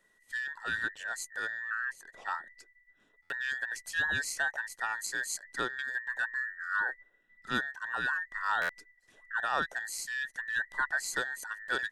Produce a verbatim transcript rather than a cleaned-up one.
幸亏it just unearthed heart. Beneath the mysterious circumstances determining the now, then come along part, and I conceive to be a proper sense of delicate